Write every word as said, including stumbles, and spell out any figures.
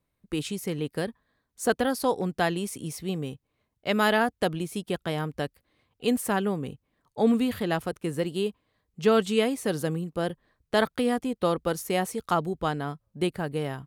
پیشی سے لے کر سترہ سو انتالیس عیسوی میں امارات تبلیسی کے قیام تک ان سالوں میں اموی خلافت کے ذریعے جارجیائی سرزمین پر ترقیاتی طور پر سیاسی قابو پانا دیکھا گیا ۔